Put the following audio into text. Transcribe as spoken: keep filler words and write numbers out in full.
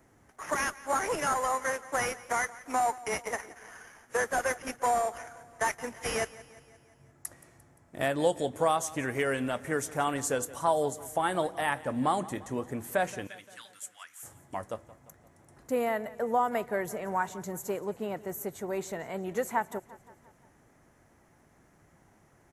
crap flying all over the place, dark smoke. It, it, there's other people that can see it. And local prosecutor here in uh, Pierce County says Powell's final act amounted to a confession that he killed his wife. Martha. Dan, lawmakers in Washington state looking at this situation, and you just have to